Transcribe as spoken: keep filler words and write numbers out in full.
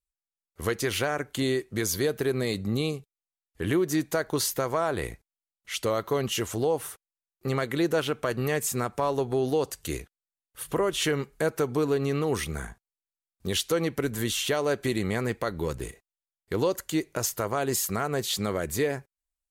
В эти жаркие, безветренные дни люди так уставали, что, окончив лов, не могли даже поднять на палубу лодки. Впрочем, это было не нужно. Ничто не предвещало перемены погоды, и лодки оставались на ночь на воде,